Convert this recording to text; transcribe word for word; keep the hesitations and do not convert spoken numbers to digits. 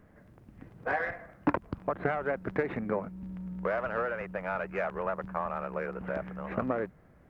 Larry? What's how's that petition going? We haven't heard anything on it yet. We'll have a count on it later this afternoon. Somebody